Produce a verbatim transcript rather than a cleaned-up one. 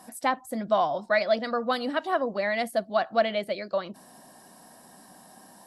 steps involve, right? Like number one, you have to have awareness of what, what it is that you're going through.